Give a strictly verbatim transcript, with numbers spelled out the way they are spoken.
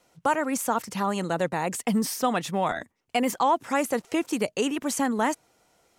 buttery soft Italian leather bags, and so much more. And is all priced at fifty to eighty percent less.